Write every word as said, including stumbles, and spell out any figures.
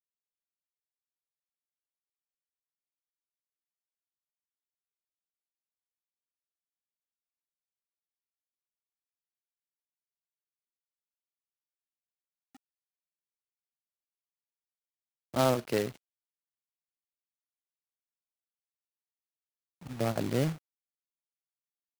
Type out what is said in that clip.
Ah, ok. Vale.